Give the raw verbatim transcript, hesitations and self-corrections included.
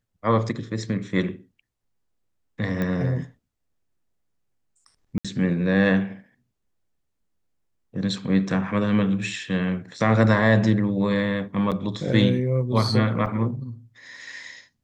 أحاول أفتكر في اسم الفيلم. آه. مم. بسم الله. كان اسمه إيه بتاع محمد أحمد، مش بتاع غادة عادل ومحمد لطفي ايوه وأحمد بالظبط. وأحمد